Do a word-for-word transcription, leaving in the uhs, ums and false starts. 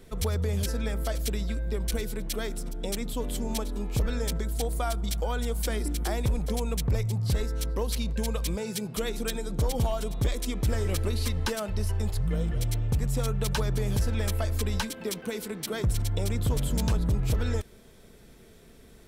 The boy been hustling, fight for the youth, then pray for the greats. And they talk too much, I'm troubling. Big four five be all in your face. I ain't even doing the blatant chase. Broski doing the amazing grace. So that nigga go harder, back to your plate. And break shit down, disintegrate. You can tell the boy been hustling, fight for the youth, then pray for the greats. And they talk too much, I'm troubling.